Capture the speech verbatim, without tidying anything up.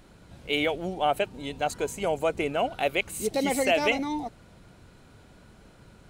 Et ou, en fait, dans ce cas-ci, ils ont voté non avec ce qu'ils savaient. Non.